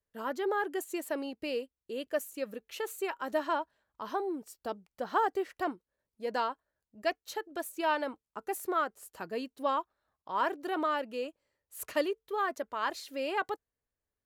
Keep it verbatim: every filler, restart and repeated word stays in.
राजमार्गस्य समीपे एकस्य वृक्षस्य अधः अहं स्तब्धः अतिष्ठम्, यदा गच्छत् बस्यानम् अकस्मात् स्थगयित्वा आर्द्रमार्गे स्खलित्वा च पार्श्वे अपतत्।